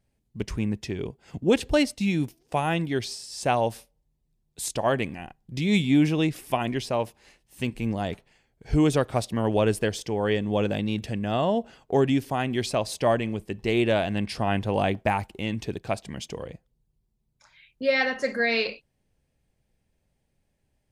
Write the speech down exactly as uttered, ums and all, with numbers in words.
between the two. Which place do you find yourself starting at? Do you usually find yourself thinking like, who is our customer, what is their story, and what do they need to know? Or do you find yourself starting with the data and then trying to like back into the customer story? Yeah, that's a great,